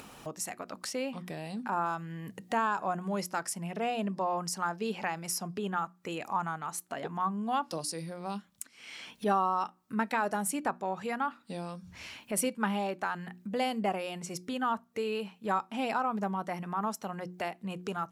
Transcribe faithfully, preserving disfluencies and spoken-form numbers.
muotisekoituksia. Okay. Um, Tämä on muistaakseni Rainbow, sellainen vihreä, missä on pinaattia, ananasta ja mangoa. Tosi hyvä. Ja mä käytän sitä pohjana. Joo. Ja sit mä heitän blenderiin siis pinaattia. Ja hei, arvo mitä mä oon tehnyt, mä oon ostanut nyt niitä pinaattia